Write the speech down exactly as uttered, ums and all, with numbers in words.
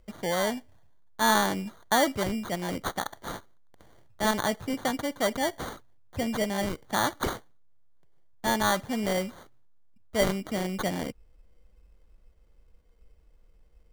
before, um, our brain generates fats. Then our prefrontal cortex can generate fats, and our primitive brain can generate